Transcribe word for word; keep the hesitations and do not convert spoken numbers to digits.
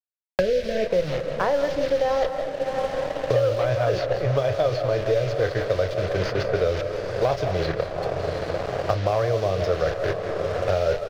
Oh my goodness, I listened to that. Well, in my house, in my house, my dance record collection consisted of lots of music. A Mario Lanza record, uh,